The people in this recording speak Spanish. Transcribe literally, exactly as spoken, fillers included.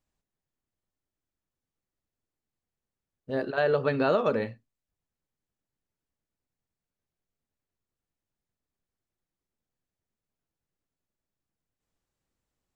Eh, La de los Vengadores.